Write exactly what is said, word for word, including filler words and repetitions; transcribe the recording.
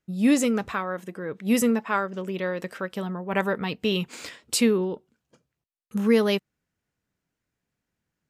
using the power of the group, using the power of the leader, the curriculum, or whatever it might be, to really